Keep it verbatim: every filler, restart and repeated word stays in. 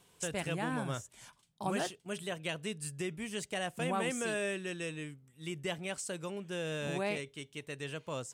C'est un très beau moment. Moi, a... je, moi, je l'ai regardé du début jusqu'à la fin, moi même euh, le, le, le, les dernières secondes euh, ouais. qui, qui, qui étaient déjà passées.